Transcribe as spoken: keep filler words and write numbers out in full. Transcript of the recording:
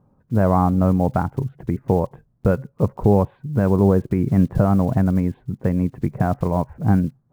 there are no more battles to be fought. But of course, there will always be internal enemies that they need to be careful of, and